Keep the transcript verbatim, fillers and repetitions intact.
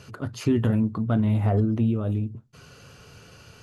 अच्छी ड्रिंक बने हेल्दी वाली।